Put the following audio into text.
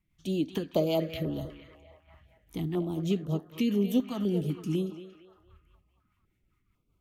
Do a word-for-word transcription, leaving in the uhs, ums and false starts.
ती इथं तयार ठेवल्या. त्यानं माझी भक्ती रुजू करून घेतली.